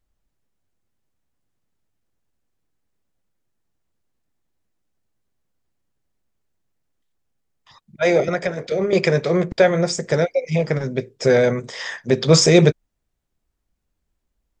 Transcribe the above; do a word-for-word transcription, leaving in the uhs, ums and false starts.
ايوه، انا كانت امي كانت امي بتعمل نفس الكلام ده، ان هي كانت بت بتبص ايه